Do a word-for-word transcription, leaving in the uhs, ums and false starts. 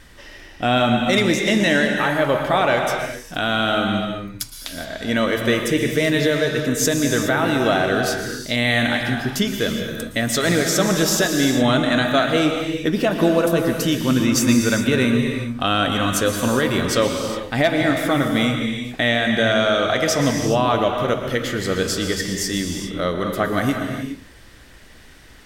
Um, anyways, in there, I have a product. Um, uh, you know, if they take advantage of it, they can send me their value ladders, and I can critique them. And so, anyway, someone just sent me one, and I thought, hey, it'd be kind of cool. What if I critique one of these things that I'm getting, uh, you know, on Sales Funnel Radio? So I have it here in front of me, and uh, I guess on the blog I'll put up pictures of it so you guys can see uh, what I'm talking about. He,